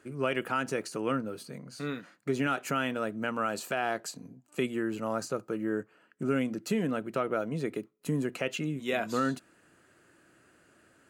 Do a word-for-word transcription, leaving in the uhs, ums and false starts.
lighter context to learn those things. Mm. Because you're not trying to like memorize facts and figures and all that stuff, but you're you're learning the tune, like we talked about music. It, tunes are catchy. Yes. You learn.